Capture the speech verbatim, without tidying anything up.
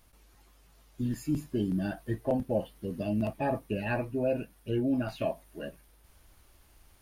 Il sistema è composto da una parte hardware e una software.